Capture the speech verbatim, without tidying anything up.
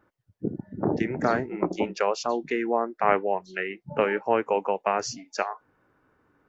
點解唔見左筲箕灣大王里對開嗰個巴士站